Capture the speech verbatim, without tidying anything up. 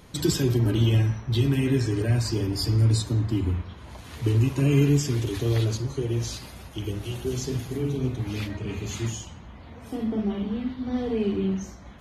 Dios te salve María, llena eres de gracia, el Señor es contigo. Bendita eres entre todas las mujeres, y bendito es el fruto de tu vientre, Jesús. Santa María, Madre de Dios,